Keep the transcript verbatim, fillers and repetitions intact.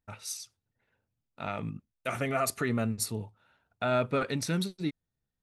Yes. Um, I think that's pretty mental. Uh, but in terms of the